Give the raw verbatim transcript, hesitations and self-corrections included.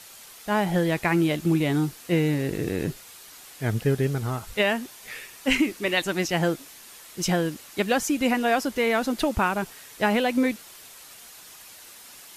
der havde jeg gang i alt muligt andet. Øh... Jamen, det er jo det, man har. Ja, men altså, hvis jeg havde... Hvis jeg, havde, jeg vil også sige, det handler jo også, det er også om to parter. Jeg har heller ikke mødt